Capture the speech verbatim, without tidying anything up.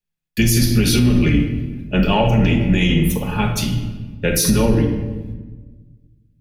This is presumably an alternate name for Hatti, that's Snorri.